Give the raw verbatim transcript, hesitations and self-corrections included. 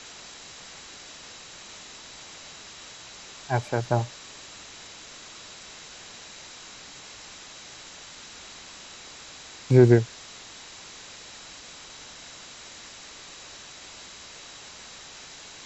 अच्छा अच्छा। जी जी।